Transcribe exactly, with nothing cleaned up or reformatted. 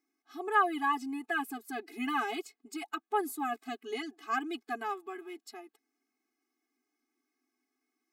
हमरा ओहि राजनेता सबसँ घृणा अछि जे अपन स्वार्थक लेल धार्मिक तनाव बढ़बैत छथि।